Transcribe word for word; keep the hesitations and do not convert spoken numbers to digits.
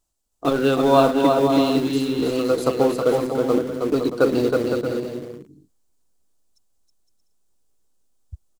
और वो आपकी पूरी मतलब सपोर्ट करें, कोई दिक्कत नहीं करनी है।